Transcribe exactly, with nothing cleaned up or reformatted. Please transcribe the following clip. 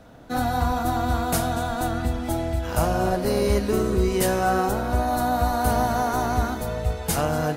Hallelujah.